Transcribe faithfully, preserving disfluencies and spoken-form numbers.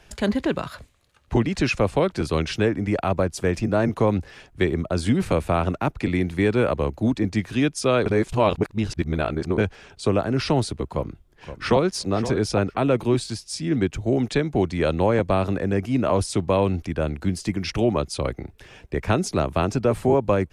Bernd Hittelbach. Politisch Verfolgte sollen schnell in die Arbeitswelt hineinkommen. Wer im Asylverfahren abgelehnt werde, aber gut integriert sei, solle eine Chance bekommen. Scholz nannte es sein allergrößtes Ziel, mit hohem Tempo die erneuerbaren Energien auszubauen, die dann günstigen Strom erzeugen. Der Kanzler warnte davor, bei